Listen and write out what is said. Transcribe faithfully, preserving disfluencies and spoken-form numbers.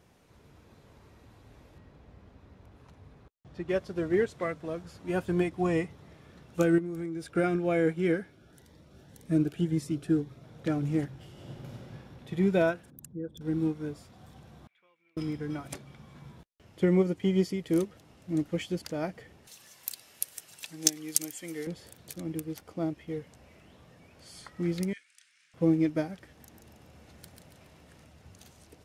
To get to the rear spark plugs, we have to make way by removing this ground wire here and the P V C tube down here. To do that, we have to remove this twelve millimeter nut. To remove the P V C tube, I'm going to push this back and then use my fingers to undo this clamp here. Squeezing it, pulling it back.